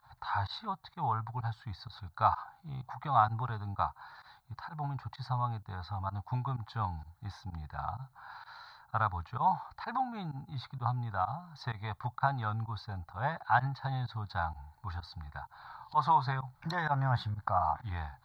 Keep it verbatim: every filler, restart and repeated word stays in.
다시 어떻게 월북을 할 수 있었을까? 이 국경 안보라든가 이 탈북민 조치 상황에 대해서 많은 궁금증 있습니다. 알아보죠. 탈북민이시기도 합니다. 세계 북한연구센터의 안찬일 소장 모셨습니다. 어서 오세요. 네, 안녕하십니까. 예.